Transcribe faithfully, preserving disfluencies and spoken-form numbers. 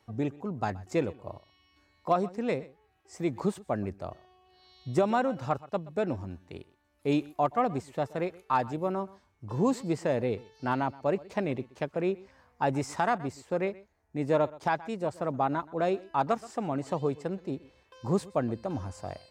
बिल्कुल बाज्य लोक कहिथिले श्री घोष पंडित जमारू धर्तव्य नुहंती। एई अटल विश्वास रे आजीवन घूस विषय रे नाना परीक्षा निरीक्षा करी आज सारा विश्व रे निजर ख्याति जसर बाना उड़ाई आदर्श मनीष होइचंती घोष पंडित महाशय।